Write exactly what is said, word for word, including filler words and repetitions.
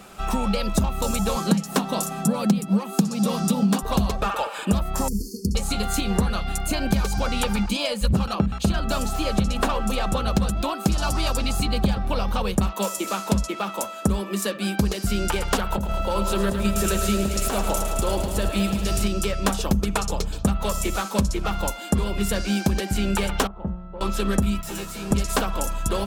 Crew them tough and we don't like fuck up. Raw deep rough and we don't do muck up. Back up. Enough crew, they see the team run up. Ten girls body every day is a ton up. Shell down stage and they told we are bun up. But don't feel aware when you see the girl pull up. How we back up, it back up, it back up. Don't miss a beat when the team get jack up. Bounce and repeat till the team get stuck up. Don't miss a beat when the team get mash up. It back up, back up, it back up, it back up. Don't miss a beat when the team get jack up. Bounce and repeat till the team get stuck up. Don't